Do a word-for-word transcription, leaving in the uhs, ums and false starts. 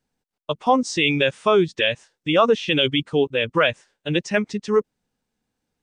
Upon seeing their foe's death, the other shinobi caught their breath, and attempted to